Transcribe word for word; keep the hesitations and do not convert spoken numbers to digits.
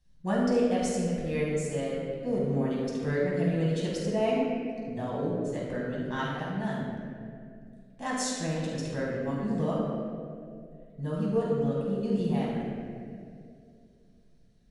One day, Epstein appeared and said, "Good morning, Mister Bergman. Have you any chips today?" "No," said Bergman, "I have none." "That's strange, Mister Bergman. Won't you look?" No, he wouldn't look. He knew he had them.